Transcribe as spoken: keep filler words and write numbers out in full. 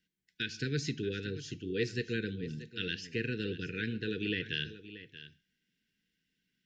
Estava situada al sud-oest de Claramunt, a l'esquerra del barranc de la Vileta.